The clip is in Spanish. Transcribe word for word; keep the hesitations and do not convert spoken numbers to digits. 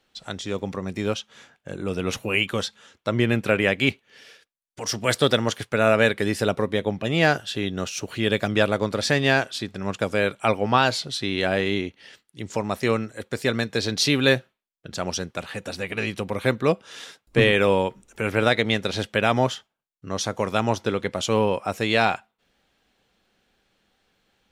han sido comprometidos, eh, lo de los jueguicos también entraría aquí. Por supuesto, tenemos que esperar a ver qué dice la propia compañía, si nos sugiere cambiar la contraseña, si tenemos que hacer algo más, si hay información especialmente sensible. Pensamos en tarjetas de crédito, por ejemplo, pero, mm. pero es verdad que mientras esperamos nos acordamos de lo que pasó hace ya